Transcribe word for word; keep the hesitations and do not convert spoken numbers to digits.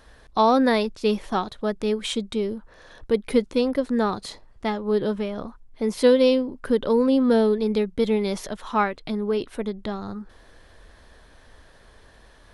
All night they thought what they should do, but could think of naught that would avail, and so they could only moan in their bitterness of heart and wait for the dawn.